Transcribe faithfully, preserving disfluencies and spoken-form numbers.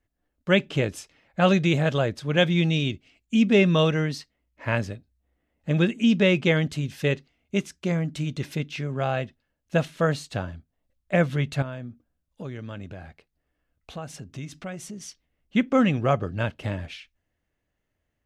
Brake kits, L E D headlights, whatever you need, eBay Motors has it. And with eBay Guaranteed Fit, it's guaranteed to fit your ride the first time, every time, or your money back. Plus, at these prices, you're burning rubber, not cash.